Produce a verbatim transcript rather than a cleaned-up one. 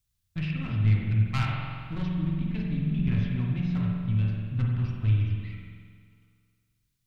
Això es deu, en part, a les polítiques d'immigració més selectives d'ambdós països.